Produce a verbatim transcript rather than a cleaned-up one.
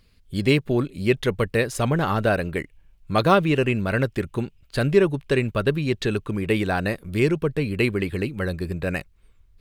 இதேபோல் இயற்றப்பட்ட சமண ஆதாரங்கள் மகாவீரரின் மரணத்திற்கும் சந்திரகுப்தரின் பதவியேற்றலுக்கும் இடையிலான வேறுபட்ட இடைவெளிகளை வழங்குகின்றன.